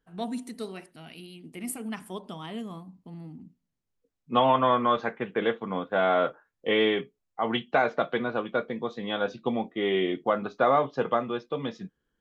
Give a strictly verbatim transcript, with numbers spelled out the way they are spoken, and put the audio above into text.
Vos viste todo esto y ¿tenés alguna foto o algo? Como... No, no, no saqué el teléfono, o sea, eh, ahorita, hasta apenas ahorita tengo señal, así como que cuando estaba observando esto me sentí